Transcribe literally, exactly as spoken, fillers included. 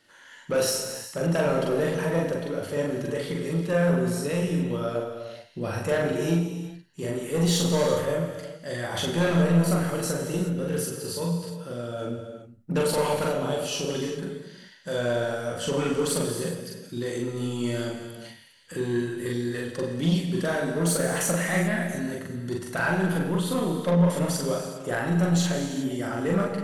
بس فانت لما تبقى داخل حاجه انت بتبقى فاهم انت داخل امتى وازاي و... وهتعمل ايه. يعني هي دي الشطاره، فاهم؟ آه عشان كده انا بقالي مثلا حوالي سنتين بدرس اقتصاد. آه ده بصراحه فرق معايا في الشغل جدا، آه في شغل البورصه بالذات، لاني آه، ال- ال- التطبيق بتاع البورصه هي احسن حاجه انك بتتعلم في البورصه وتطبق في نفس الوقت. يعني انت مش هيعلمك